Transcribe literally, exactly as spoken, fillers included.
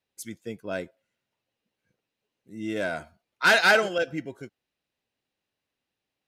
makes me think like, yeah, I, I don't let people cook.